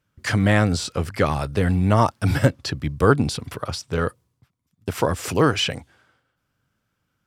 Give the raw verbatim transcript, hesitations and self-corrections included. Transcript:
commands of God, they're not meant to be burdensome for us. They're, they're for our flourishing.